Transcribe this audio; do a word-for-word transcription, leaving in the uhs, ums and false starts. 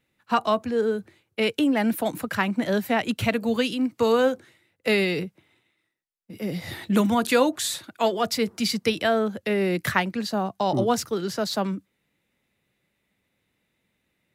har oplevet øh, en eller anden form for krænkende adfærd i kategorien både øh, øh, lumre jokes over til deciderede øh, krænkelser og mm. overskridelser, som